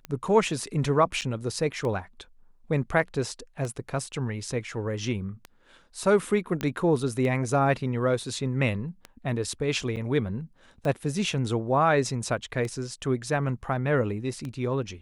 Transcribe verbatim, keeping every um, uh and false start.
the cautious interruption of the sexual act, when practiced as the customary sexual regime, so frequently causes the anxiety neurosis in men, and especially in women, that physicians are wise in such cases to examine primarily this etiology.